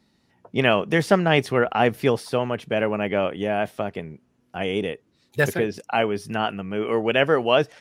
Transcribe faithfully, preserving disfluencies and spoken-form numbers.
you know, there's some nights where I feel so much better when I go, yeah, I fucking, I ate it. That's because right. I was not in the mood or whatever it was.